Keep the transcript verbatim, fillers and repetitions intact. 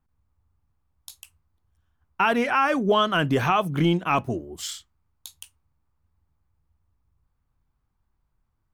I dey eye one and a half green apples.